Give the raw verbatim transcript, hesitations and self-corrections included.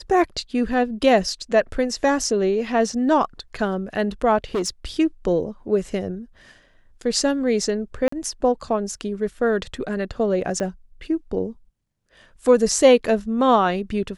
suspect you have guessed that Prince Vasily has not come and brought his pupil with him. For some reason Prince Bolkonsky referred to Anatoly as a pupil. For the sake of my beautiful